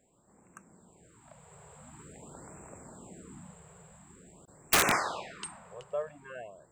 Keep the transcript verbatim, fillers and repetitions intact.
one thirty-nine.